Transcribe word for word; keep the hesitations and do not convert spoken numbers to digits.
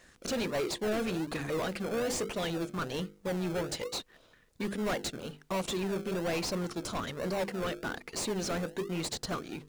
At any rate, wherever you go, I can always supply you with money when you want it. You can write to me after you have been away some little time, and I can write back as soon as I have good news to tell you.